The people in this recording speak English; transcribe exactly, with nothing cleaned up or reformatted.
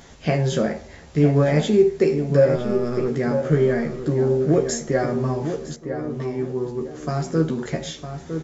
hands, right, they will actually take the their prey right towards their mouth. They will faster to catch.